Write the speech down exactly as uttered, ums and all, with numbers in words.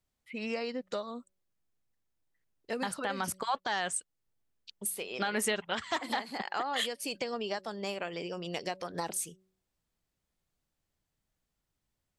Sí, hay de todo. Lo mejor Hasta es... mascotas. Sí, lo No, no es mejor. cierto. Oh, yo sí tengo mi gato negro, le digo mi gato Narci.